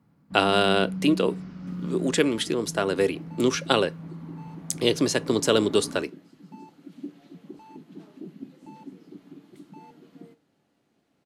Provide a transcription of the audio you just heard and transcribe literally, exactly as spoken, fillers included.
A týmto učebným štýlom stále verím. Nuž ale, jak sme sa k tomu celému dostali?